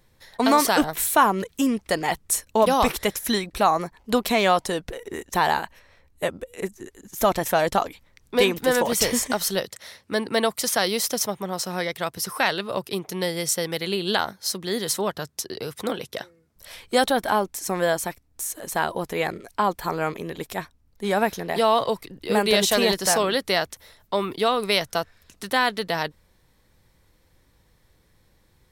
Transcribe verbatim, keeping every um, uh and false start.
Om alltså, någon uppfann internet och ja. byggt ett flygplan, då kan jag typ så här, starta ett företag. Men, det är inte men, svårt. Men precis, absolut. Men, men också så här, just eftersom att man har så höga krav på sig själv och inte nöjer sig med det lilla, så blir det svårt att uppnå lycka. Jag tror att allt som vi har sagt så här, återigen, allt handlar om inre lycka. Det gör verkligen det. Ja, och, och det jag känner lite sorgligt är att om jag vet att det där, det där